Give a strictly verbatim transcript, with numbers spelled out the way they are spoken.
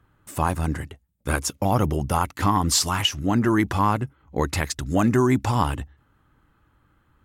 five hundred. That's audible.com slash WonderyPod or text WonderyPod